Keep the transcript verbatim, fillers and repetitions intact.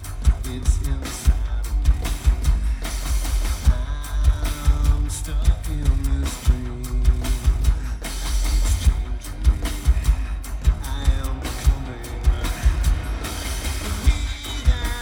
It's inside of me. I'm stuck in this dream. It's changing me. I am becoming